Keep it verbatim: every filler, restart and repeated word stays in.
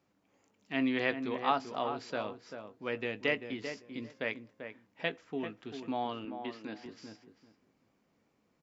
And we have to ask ourselves whether that is, in fact, helpful to small businesses.